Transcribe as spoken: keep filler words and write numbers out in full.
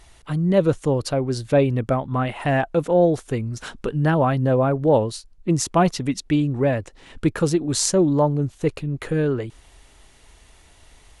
I never thought I was vain about my hair of all things, but now I know I was, in spite of its being red, because it was so long and thick and curly.